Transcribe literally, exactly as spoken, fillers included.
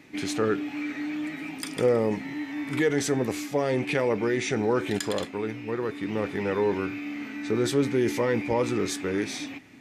to start um, getting some of the fine calibration working properly. Why do I keep knocking that over? So this was the fine positive space.